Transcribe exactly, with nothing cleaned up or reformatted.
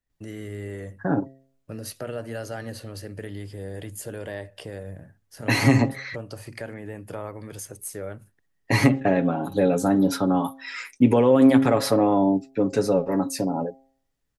Quindi Ah, quando si parla di lasagne sono sempre lì che rizzo le orecchie, sono pronto, pronto a ficcarmi dentro alla conversazione. eh, ma le lasagne sono di Bologna, però sono proprio un tesoro nazionale.